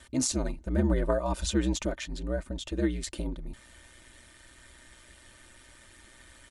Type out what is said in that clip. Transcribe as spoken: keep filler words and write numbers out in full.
Instantly, the memory of our officer's instructions in reference to their use came to me.